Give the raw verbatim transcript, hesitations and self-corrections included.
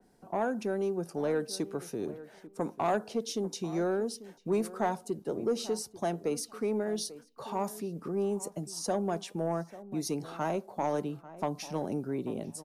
Our journey with Laird Superfood. From our kitchen to yours, we've crafted delicious plant-based creamers, coffee, greens, and so much more using high-quality functional ingredients.